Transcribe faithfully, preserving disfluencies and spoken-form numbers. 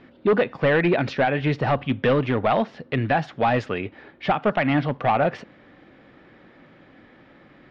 You'll get clarity on strategies to help you build your wealth, invest wisely, shop for financial products,